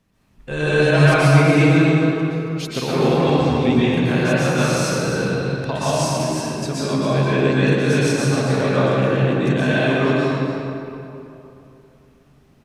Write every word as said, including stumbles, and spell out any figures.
Äh, Strom bringen, heißt das passend zum aktuellen Wetter, das ist gerade